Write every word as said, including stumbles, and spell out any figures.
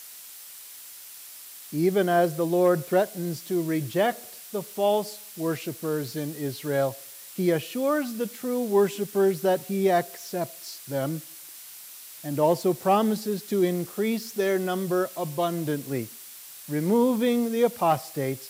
Even as the Lord threatens to reject the false worshipers in Israel, he assures the true worshipers that he accepts them, and also promises to increase their number abundantly, removing the apostates